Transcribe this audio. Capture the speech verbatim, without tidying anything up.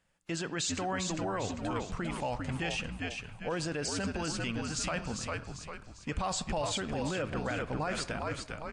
Is it restoring the world to a pre-fall condition? Or is it as simple as being a disciple? The Apostle Paul certainly lived a radical lifestyle.